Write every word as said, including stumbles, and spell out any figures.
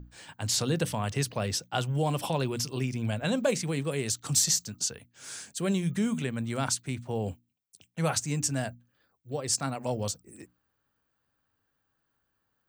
and solidified his place as one of Hollywood's leading men. And then basically what you've got here is consistency. So when you Google him and you ask people, you ask the internet what his standout role was,